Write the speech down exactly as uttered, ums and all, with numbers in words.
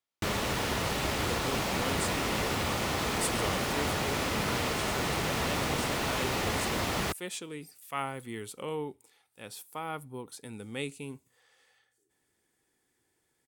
Officially five years old. That's five books in the making.